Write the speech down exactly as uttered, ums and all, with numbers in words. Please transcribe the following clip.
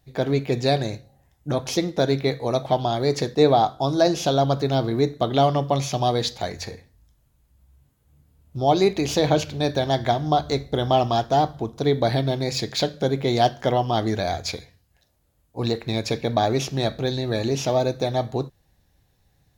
કરવી કે જેને ડોક્સિંગ તરીકે ઓળખવામાં આવે છે તેવા ઓનલાઈન સલામતીના વિવિધ પગલાઓનો પણ સમાવેશ થાય છે. મોલી ટીસેહર્સ્ટને તેના ગામમાં એક પ્રેમાળ માતા, પુત્રી, બહેન અને શિક્ષક તરીકે યાદ કરવામાં આવી રહ્યા છે. ઉલ્લેખનીય છે કે બાવીસમી એપ્રિલની વહેલી સવારે તેના ભૂત